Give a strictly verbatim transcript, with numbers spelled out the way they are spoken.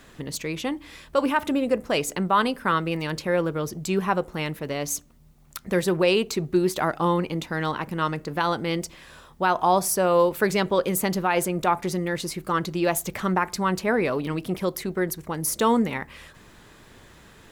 administration. But we have to be in a good place. And Bonnie Crombie and the Ontario Liberals do have a plan for this. There's a way to boost our own internal economic development while also, for example, incentivizing doctors and nurses who've gone to the U S to come back to Ontario. You know, we can kill two birds with one stone there.